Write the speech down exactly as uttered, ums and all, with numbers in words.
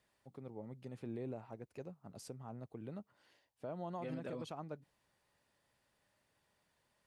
ممكن اربعمية جنيه في الليله، حاجات كده هنقسمها علينا كلنا، فاهم؟ وهنقعد جامد هناك يا قوي. باشا عندك.